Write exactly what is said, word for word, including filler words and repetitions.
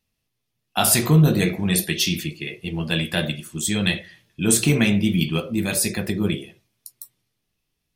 A seconda di alcune specifiche e modalità di diffusione, lo schema individua diverse categorie.